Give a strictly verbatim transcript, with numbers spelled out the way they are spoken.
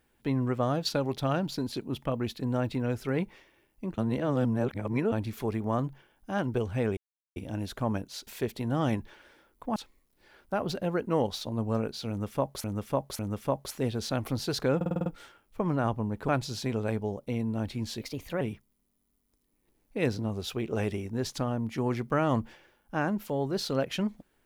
been revived several times since it was published in nineteen oh three, including nineteen forty-one and Bill Haley and his Comets fifty-nine. Quite. That was Everett Norse on the Wurlitzer and the Fox and the Fox and the Fox Theatre San Francisco from an album recorded Fantasy label in nineteen sixty-three. Here's another sweet lady, this time Georgia Brown, and for this selection,